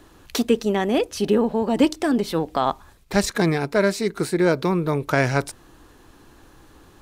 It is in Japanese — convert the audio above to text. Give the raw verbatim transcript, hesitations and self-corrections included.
画期的なね治療法ができたんでしょうか。確かに新しい薬はどんどん開発